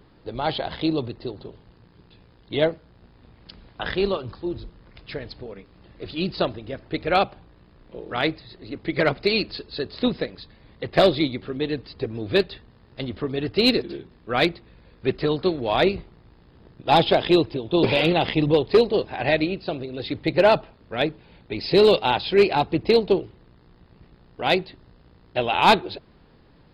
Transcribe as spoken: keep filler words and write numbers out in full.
The Masha Achilo B'Tiltul. Yeah? Achilo includes transporting. If you eat something, you have to pick it up, oh. right? You pick it up to eat. So it's two things. It tells you you're permitted to move it, and you're permitted to eat it, it right? V'tiltul, why? Masha Achil Tiltul, Ve'ein Achil Bo Tiltul. How do you eat something unless you pick it up, right? Beisilu Asri Apitiltul, right? Ela Agos.